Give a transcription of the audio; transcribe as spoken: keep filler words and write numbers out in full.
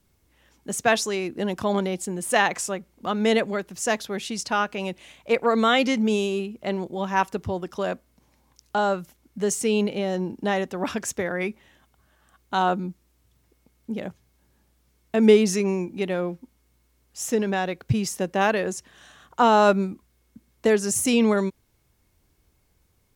especially when it culminates in the sex, like a minute worth of sex where she's talking. And it reminded me, and we'll have to pull the clip, of the scene in Night at the Roxbury. Um, you know, amazing, you know, cinematic piece that that is. Um, there's a scene where